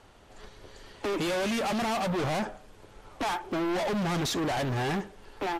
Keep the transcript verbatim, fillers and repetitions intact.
هي ولي أمرها أبوها نعم وأمها مسؤولة عنها نعم